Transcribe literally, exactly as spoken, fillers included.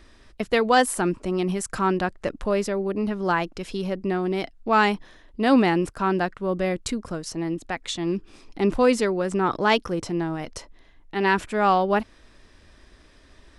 If there was something in his conduct that Poyser wouldn't have liked if he had known it, why, no man's conduct will bear too close an inspection, and Poyser was not likely to know it. And after all, what